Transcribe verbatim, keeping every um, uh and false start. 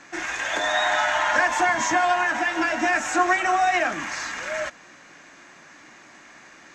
That's our show, and I thank my guest, Serena Williams.